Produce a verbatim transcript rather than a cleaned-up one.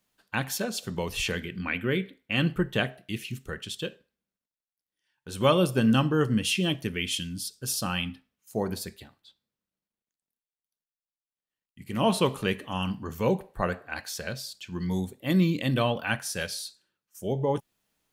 access for both ShareGate Migrate and Protect if you've purchased it, as well as the number of machine activations assigned for this account. You can also click on Revoke Product Access to remove any and all access for both